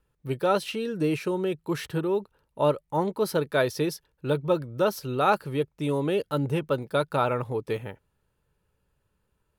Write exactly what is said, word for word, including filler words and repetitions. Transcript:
विकासशील देशों में कुष्ठ रोग और ऑङ्कोसर्काइसिस लगभग दस लाख व्यक्तियों में अंधेपन का कारण होते हैं।